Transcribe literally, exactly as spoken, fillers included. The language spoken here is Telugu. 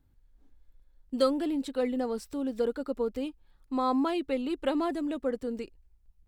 దొంగిలించుకెళ్ళిన వస్తువులు దొరకకపోతే, మా అమ్మాయి పెళ్లి ప్రమాదంలో పడుతుంది.